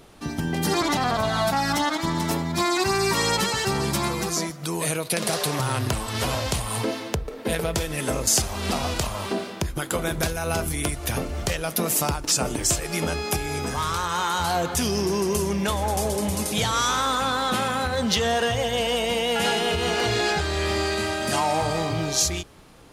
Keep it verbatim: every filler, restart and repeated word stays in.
Così due ero tentato ma no, oh, oh. E va bene lo so, oh, oh. Ma com'è bella la vita e la tua faccia alle sei di mattina. Ma tu non piangere, non si